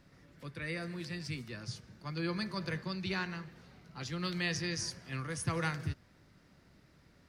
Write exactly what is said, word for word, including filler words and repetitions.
Otra idea es muy sencillas. Cuando yo me encontré con Diana hace unos meses en un restaurante,